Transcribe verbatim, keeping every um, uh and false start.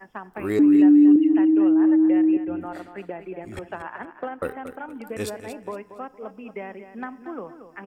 sampai sembilan puluh juta dolar dari donor pribadi dan perusahaan. Pelantikan Trump juga diwarnai boykot lebih dari enam puluh